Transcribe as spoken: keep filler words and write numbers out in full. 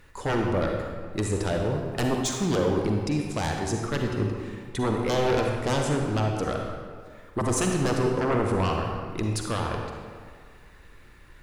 Kolberg is the title, and the trio in D-flat is accredited to an air of Gaza Ladra, with a sentimental au revoir inscribed.